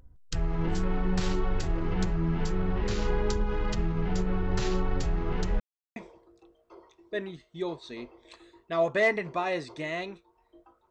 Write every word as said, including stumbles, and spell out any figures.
And you'll see. Now, abandoned by his gang,